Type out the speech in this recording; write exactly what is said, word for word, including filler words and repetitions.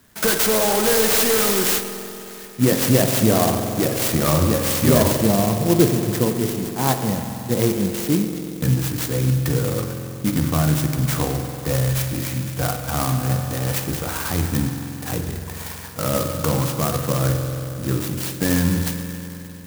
Control issues. Yes, yes, y'all. Yes, y'all. Yes, y'all. Yes, y'all. Well, this is Control Issues. I am the A M C. And this is A-Dub. You can find us at control dash issues dot com. That dash is a hyphen. Type it. Uh, go on Spotify. Give us some spins.